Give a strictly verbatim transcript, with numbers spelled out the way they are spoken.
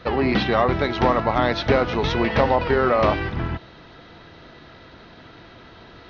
At least, you know, everything's running behind schedule, so we come up here to